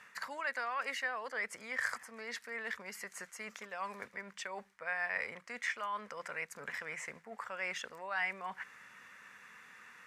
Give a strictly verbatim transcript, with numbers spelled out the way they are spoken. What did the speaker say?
Das Coole daran ist ja, oder, jetzt ich zum Beispiel, ich müsste jetzt eine Zeit lang mit meinem Job äh, in Deutschland oder jetzt möglicherweise in Bukarest oder wo auch immer,